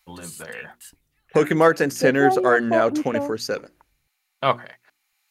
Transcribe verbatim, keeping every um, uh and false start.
live distinct. there. Pokemarts and centers are now twenty-four seven. Okay.